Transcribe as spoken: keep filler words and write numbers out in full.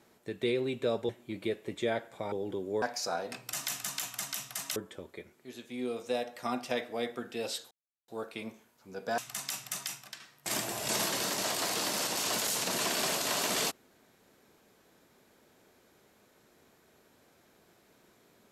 the daily double, you get the jackpot gold award backside token. Here's a view of that contact wiper disc working from the back.